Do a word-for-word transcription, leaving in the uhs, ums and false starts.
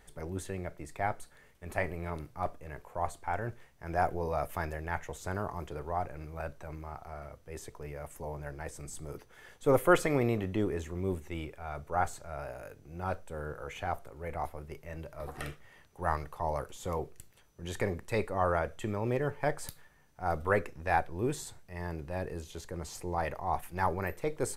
by loosening up these caps and tightening them up in a cross pattern, and that will uh, find their natural center onto the rod and let them uh, uh, basically uh, flow in there nice and smooth. So the first thing we need to do is remove the uh, brass uh, nut or, or shaft right off of the end of the ground collar. So we're just going to take our uh, two millimeter hex, uh, break that loose, and that is just going to slide off. Now when I take this